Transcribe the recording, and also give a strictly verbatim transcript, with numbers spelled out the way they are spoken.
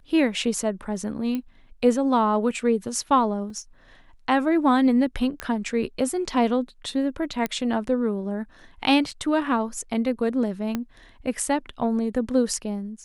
Here, she said presently, is a law which reads as follows. Everyone in the Pink Country is entitled to the protection of the ruler and to a house and a good living, except only the Blueskins.